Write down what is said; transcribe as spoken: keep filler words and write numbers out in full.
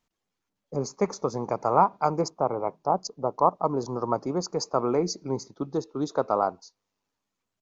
Els textos en català han d'estar redactats d'acord amb les normatives que estableix l'Institut d'Estudis Catalans.